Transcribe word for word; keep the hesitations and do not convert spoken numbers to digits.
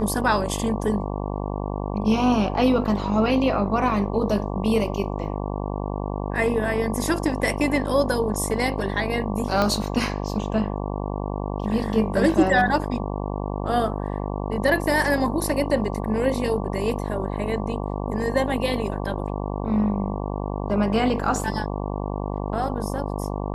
وسبعة وعشرين طن. ياه، ايوه، كان حوالي عبارة عن أوضة كبيرة جدا. ايوه ايوه، انت شفت بالتأكيد الأوضة والسلاك والحاجات دي. اه، شفتها شفتها. كبير طب جدا انت فعلا. تعرفي، اه لدرجة ان انا مهووسة جدا بالتكنولوجيا وبدايتها والحاجات دي، ان ده مجالي يعتبر. مم. ده مجالك اصلا. اه بالظبط.